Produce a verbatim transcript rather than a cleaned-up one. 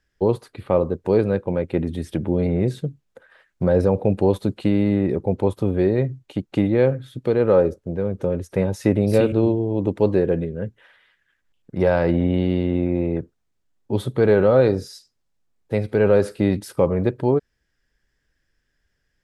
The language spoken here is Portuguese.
composto que fala depois, né, como é que eles distribuem isso, mas é um composto que, é o composto V que cria super-heróis, entendeu? Então eles têm a seringa Sim. do, do poder ali, né? E aí, os super-heróis, tem super-heróis que descobrem depois,